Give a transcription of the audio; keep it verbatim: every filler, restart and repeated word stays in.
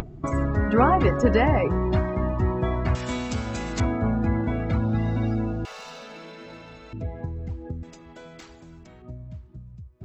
Drive it today.